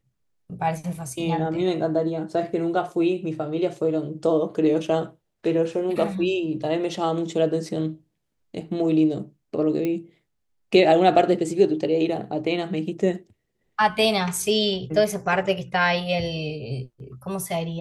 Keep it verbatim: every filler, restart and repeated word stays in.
Me parece Sí, a mí fascinante. me encantaría. Sabes que nunca fui, mi familia fueron todos, creo ya, pero yo nunca fui y también me llama mucho la atención. Es muy lindo, por lo que vi. ¿Qué, alguna parte específica te gustaría ir a Atenas, me dijiste? Atenas, sí, toda esa parte que está ahí, el, ¿cómo se diría?